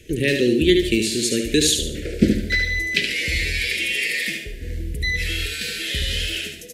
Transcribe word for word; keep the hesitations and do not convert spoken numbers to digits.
and handle weird cases like this one.